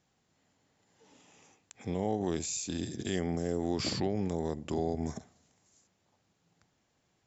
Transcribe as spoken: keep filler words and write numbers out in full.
новые серии моего шумного дома